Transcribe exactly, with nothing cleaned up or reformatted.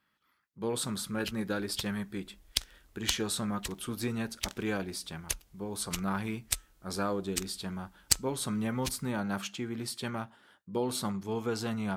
Bol som smedný, dali ste mi piť. Prišiel som ako cudzinec a prijali ste ma. Bol som nahý a zaodeli ste ma. Bol som nemocný a navštívili ste ma. Bol som vo väzení a